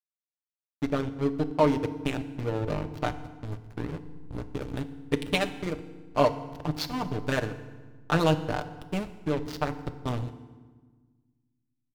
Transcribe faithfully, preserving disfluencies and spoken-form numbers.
We done, we'll, we'll call you the Canfield uh, classical trio. The Canfield, oh, ensemble better. I like that. Canfield saxophone